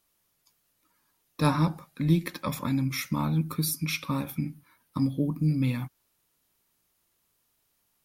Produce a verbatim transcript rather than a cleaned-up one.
Dahab liegt auf einem schmalen Küstenstreifen am Roten Meer.